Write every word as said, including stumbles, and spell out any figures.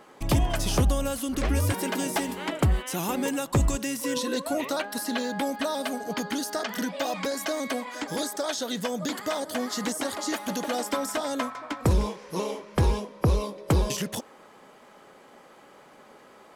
C'est chaud dans la zone, double sept c'est le Brésil. Ça ramène la coco des îles. J'ai les contacts, aussi les bons plafonds. On peut plus stable, grille pas, baisse d'un ton. Resta, j'arrive en big patron. J'ai des certifs, plus de place dans le salon. Oh, oh, oh, oh, oh. Je lui prends.